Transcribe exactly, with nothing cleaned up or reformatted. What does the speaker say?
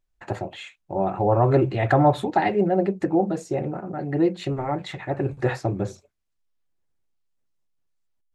ما احتفلش. هو هو الراجل يعني كان مبسوط عادي ان انا جبت جول، بس يعني ما ما جريتش، ما عملتش الحاجات اللي بتحصل بس.